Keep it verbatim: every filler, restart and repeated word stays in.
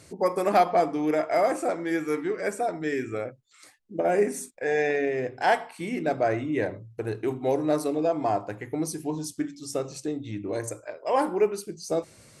botando rapadura. Olha essa mesa, viu? Essa mesa. Mas é, aqui na Bahia, eu moro na Zona da Mata, que é como se fosse o Espírito Santo estendido. Essa, a largura do Espírito Santo